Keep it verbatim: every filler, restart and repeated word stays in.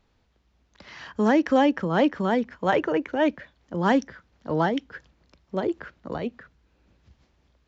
Лайк, лайк, лайк, лайк, лайк, лайк, лайк, лайк, лайк, лайк, лайк.